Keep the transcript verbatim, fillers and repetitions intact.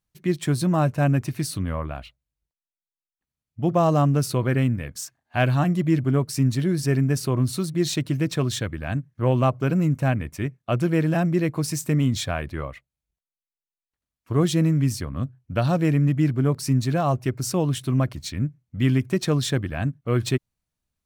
bir çözüm alternatifi sunuyorlar. Bu bağlamda Sovereign Labs, herhangi bir blok zinciri üzerinde sorunsuz bir şekilde çalışabilen, roll-up'ların interneti adı verilen bir ekosistemi inşa ediyor. Projenin vizyonu, daha verimli bir blok zinciri altyapısı oluşturmak için, birlikte çalışabilen, ölçekli